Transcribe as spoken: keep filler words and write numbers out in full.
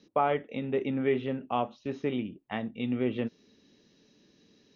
part in the invasion of Sicily and invasion